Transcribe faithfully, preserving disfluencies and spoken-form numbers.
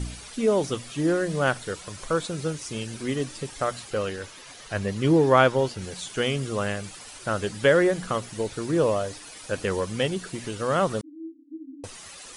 Peals of jeering laughter from persons unseen greeted Tik-Tok's failure, and the new arrivals in this strange land found it very uncomfortable to realize that there were many creatures around them.